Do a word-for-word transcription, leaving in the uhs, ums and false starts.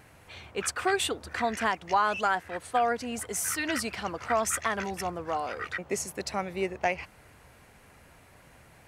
It's crucial to contact wildlife authorities as soon as you come across animals on the road. This is the time of year that they